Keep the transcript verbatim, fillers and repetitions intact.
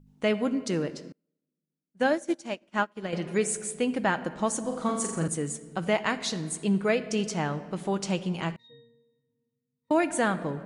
They wouldn't do it. Those who take calculated risks think about the possible consequences of their actions in great detail before taking action. For example,